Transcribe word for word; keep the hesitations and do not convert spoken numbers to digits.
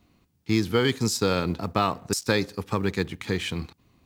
He is very concerned about the state of public education.